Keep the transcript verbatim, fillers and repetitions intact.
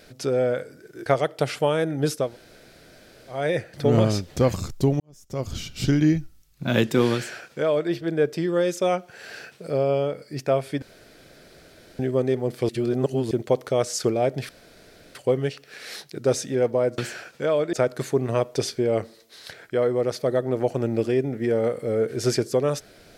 Und, äh, Charakterschwein, Mister Hi, Thomas. Ja, Tag Thomas, Tag Schildi. Hi Thomas. Ja, und ich bin der T-Racer. Äh, ich darf wieder übernehmen und versuchen, den Podcast zu leiten. Ich freue mich, dass ihr beide ja, und Zeit gefunden habt, dass wir ja über das vergangene Wochenende reden. Wir, äh, es ist jetzt Donnerstag.